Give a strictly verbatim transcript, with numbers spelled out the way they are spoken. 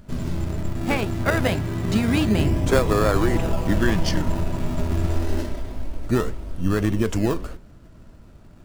Hey, Irving, do you read me? Tell her I read her. He reads you. Good. You ready to get to work?